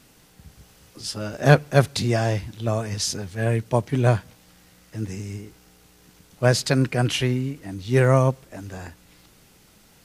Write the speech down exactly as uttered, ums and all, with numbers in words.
So F D I law is uh, very popular in the Western country and Europe and the